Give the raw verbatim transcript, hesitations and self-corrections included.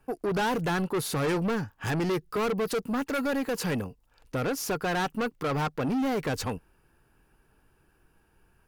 उदार दानको सहयोगमा हामीले कर बचत मात्र गरेका छैनौँ, तर सकारात्मक प्रभाव पनि ल्याएका छौँ।